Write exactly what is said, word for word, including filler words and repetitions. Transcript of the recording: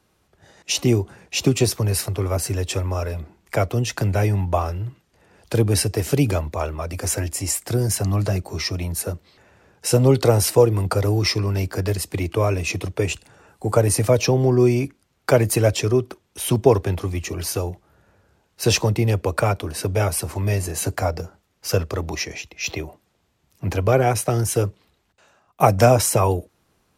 Știu, știu ce spune Sfântul Vasile cel Mare, că atunci când ai un ban, trebuie să te frigă în palmă, adică să-l ții strâns, să nu-l dai cu ușurință, să nu-l transformi în cărăușul unei căderi spirituale și trupești, cu care se face omului care ți l-a cerut suport pentru viciul său, să-și continue păcatul, să bea, să fumeze, să cadă, să-l prăbușești, știu. Întrebarea asta însă, a da sau